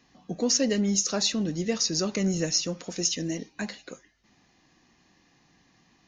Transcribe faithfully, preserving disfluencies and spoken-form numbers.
au conseil d'administration de diverses organisations professionnelles agricoles.